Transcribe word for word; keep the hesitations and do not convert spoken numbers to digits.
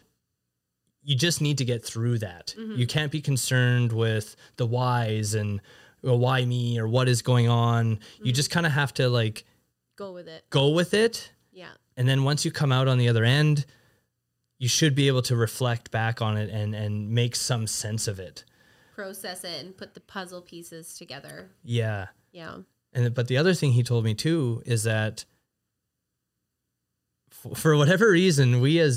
you just need to get through that. Mm-hmm. You can't be concerned with the whys and well, why me or what is going on. Mm-hmm. You just kind of have to like go with it. Go with it. Yeah. And then once you come out on the other end, you should be able to reflect back on it and and make some sense of it. Process it and put the puzzle pieces together. Yeah. Yeah. And but the other thing he told me too is that for whatever reason, we as